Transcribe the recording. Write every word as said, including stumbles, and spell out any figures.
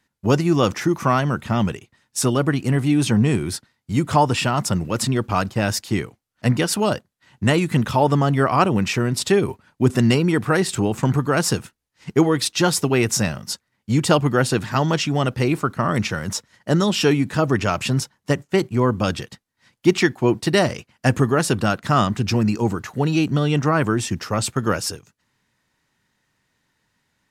Whether you love true crime or comedy, celebrity interviews or news, you call the shots on what's in your podcast queue. And guess what? Now you can call them on your auto insurance too with the Name Your Price tool from Progressive. It works just the way it sounds. You tell Progressive how much you want to pay for car insurance, and they'll show you coverage options that fit your budget. Get your quote today at Progressive dot com to join the over twenty-eight million drivers who trust Progressive.